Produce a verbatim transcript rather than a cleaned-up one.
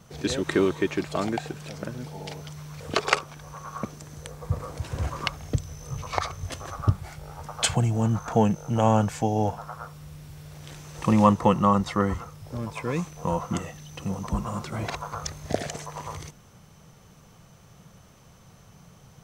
This will kill a chytrid fungus if it's present. twenty-one point nine four. twenty-one point nine three. nine three? Oh, yeah, twenty-one point nine three.